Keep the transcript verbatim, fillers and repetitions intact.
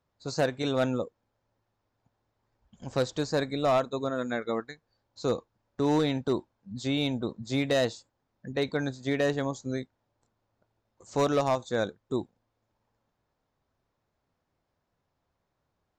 so circle వన్లో first సర్కిల్లో orthogonal అన్నాడు కాబట్టి so two into G into G dash అంటే ఇక్కడ నుంచి జీ డాష్ ఏమొస్తుంది, ఫోర్లో హాఫ్ చేయాలి టూ,